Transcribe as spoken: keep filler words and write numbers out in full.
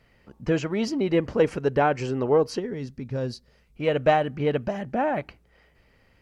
There's a reason he didn't play for the Dodgers in the World Series because he had a bad he had a bad back.